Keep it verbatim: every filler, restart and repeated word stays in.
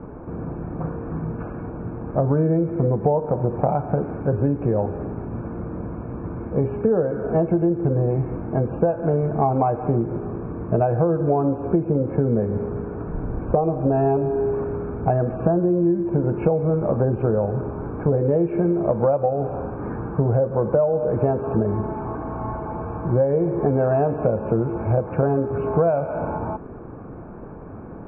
A reading from the book of the prophet Ezekiel. A spirit entered into me and set me on my feet, and I heard one speaking to me. Son of man, I am sending you to the children of Israel, to a nation of rebels who have rebelled against me. They and their ancestors have transgressed